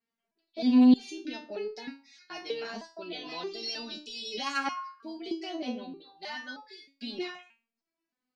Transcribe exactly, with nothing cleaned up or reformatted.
El municipio cuenta además con el monte de utilidad pública denominado Pinar.